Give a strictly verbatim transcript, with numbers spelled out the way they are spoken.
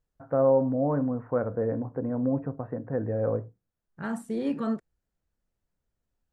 Ha estado muy, muy fuerte. Hemos tenido muchos pacientes el día de hoy. Ah, sí,